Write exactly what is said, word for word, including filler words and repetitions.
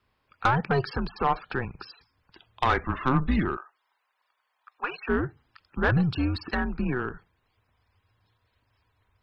I'd like some soft drinks. I prefer beer. Waiter, lemon juice and beer.